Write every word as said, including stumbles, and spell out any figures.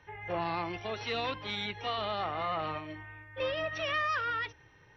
皇后绣地凤，离家